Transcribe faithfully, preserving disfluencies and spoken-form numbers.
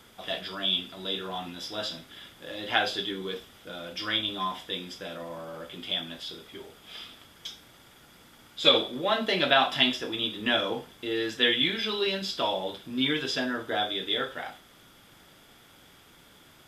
that drain later on in this lesson. It has to do with uh, draining off things that are contaminants to the fuel. So one thing about tanks that we need to know is they're usually installed near the center of gravity of the aircraft.